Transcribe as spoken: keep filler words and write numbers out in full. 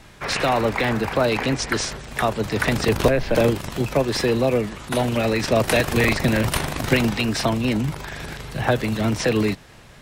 style of game to play against this other defensive player, so we'll probably see a lot of long rallies like that where he's going to bring Ding Song in, hoping to unsettle his